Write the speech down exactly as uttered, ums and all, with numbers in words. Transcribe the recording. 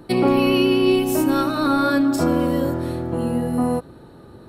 peace until you